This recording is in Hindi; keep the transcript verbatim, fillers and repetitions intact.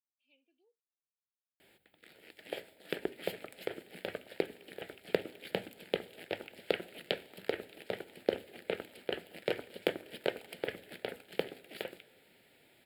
हिंट दूं?